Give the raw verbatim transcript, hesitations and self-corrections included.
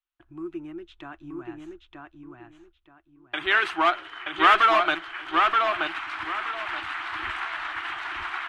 moving image dot U S. moving image dot U S. And here's Ro- and here's Robert Altman. Robert Altman. Robert Altman.